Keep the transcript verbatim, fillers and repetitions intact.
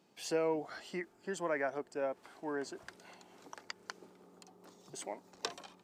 So here, here's what I got hooked up. Where is it? This one.